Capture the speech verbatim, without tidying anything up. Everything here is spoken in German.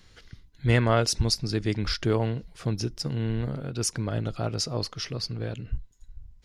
Mehrmals mussten sie wegen Störung von Sitzungen des Gemeinderates ausgeschlossen werden.